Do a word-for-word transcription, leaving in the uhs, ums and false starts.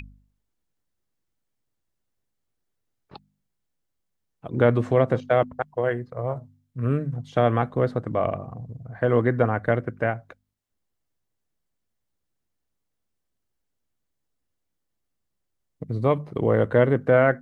جاد فور هتشتغل معاك كويس، اه. امم هتشتغل معاك كويس وهتبقى حلوة جدا على الكارت بتاعك. بالظبط، والكارت بتاعك